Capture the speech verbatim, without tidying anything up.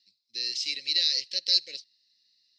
de decir, mirá, está tal persona